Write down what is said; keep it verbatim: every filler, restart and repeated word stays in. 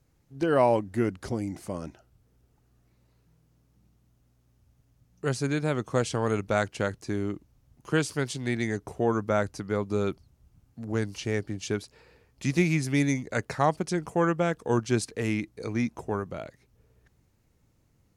they're all good, clean fun. Russ, I did have a question I wanted to backtrack to. Chris mentioned needing a quarterback to be able to win championships. Do you think he's meaning a competent quarterback or just a elite quarterback?